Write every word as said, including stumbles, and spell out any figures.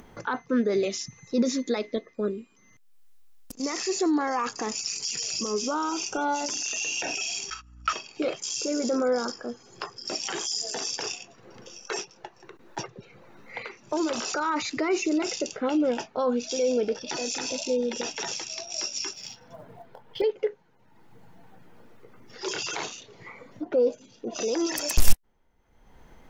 up from the list. He doesn't like that one. Next is a maracas. Maracas. Here, play with the maracas. Oh my gosh, guys, he likes the camera. Oh, he's playing with it. He's starting to play with it. Shake the... Okay, he's playing with it.